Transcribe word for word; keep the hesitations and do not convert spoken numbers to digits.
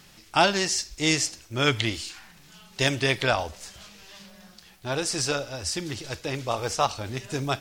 Alles ist möglich, dem der glaubt. Na, das ist eine, eine ziemlich erdenkbare Sache, nicht?